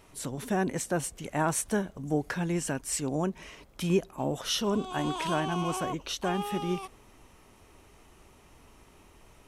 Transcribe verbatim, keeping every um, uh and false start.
Insofern ist das die erste Vokalisation, die auch schon ein kleiner Mosaikstein für die